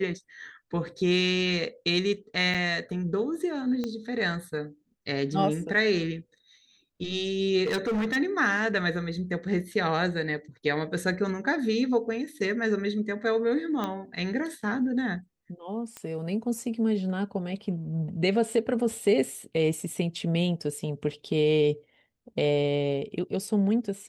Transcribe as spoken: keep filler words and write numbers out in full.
porque ele é, tem doze anos de diferença é, de mim Nossa. para ele. E eu tô muito animada, mas ao mesmo tempo receosa, né? Porque é uma pessoa que eu nunca vi, vou conhecer, mas ao mesmo tempo é o meu irmão. É engraçado, né? Nossa, eu nem consigo imaginar como é que deva ser para vocês eh, esse sentimento, assim, porque eh, eu, eu sou muito assim.